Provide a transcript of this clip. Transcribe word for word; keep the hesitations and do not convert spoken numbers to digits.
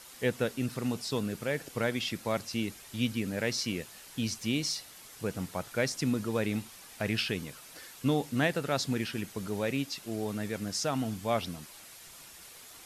Это информационный проект правящей партии «Единая Россия». И здесь, в этом подкасте, мы говорим о решениях. Но на этот раз мы решили поговорить о, наверное, самом важном.